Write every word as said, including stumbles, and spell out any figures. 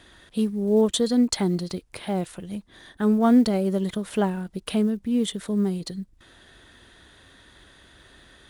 He watered and tended it carefully, and one day the little flower became a beautiful maiden.